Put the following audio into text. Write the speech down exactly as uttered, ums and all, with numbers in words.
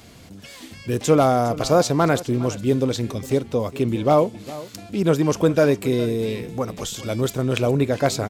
De hecho, la pasada semana estuvimos viéndoles en concierto aquí en Bilbao y nos dimos cuenta de que, bueno, pues la nuestra no es la única casa